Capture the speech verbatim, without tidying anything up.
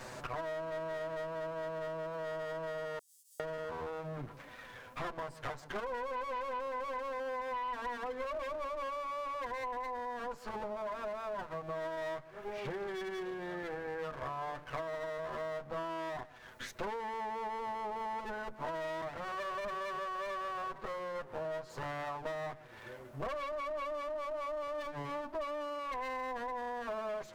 славно, широко, да, что ли поэты посела,